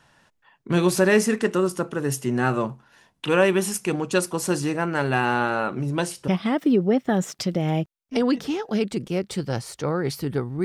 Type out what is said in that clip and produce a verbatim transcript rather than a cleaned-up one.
Me gustaría decir que todo está predestinado, pero hay veces que muchas cosas llegan a la misma To situación. have you with us today. And we can't wait to get to the stories through the